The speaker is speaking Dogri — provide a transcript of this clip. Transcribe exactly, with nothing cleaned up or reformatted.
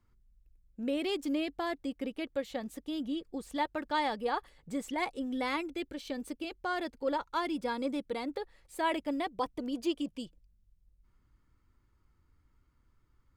मेरे जनेहे भारती क्रिकट प्रशंसकें गी उसलै भड़काया गेआ जिसलै इंग्लैंड दे प्रशंसकें भारत कोला हारी जाने दे परैंत्त साढ़े कन्नै बदतमीजी कीती।